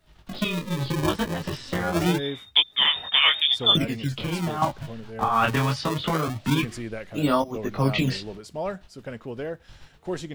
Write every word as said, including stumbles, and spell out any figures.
he he wasn't necessarily. So because he came out, uh, there was some sort of beef, you, you know, with the coaching. A little bit smaller, so kind of cool there. Of course, you can.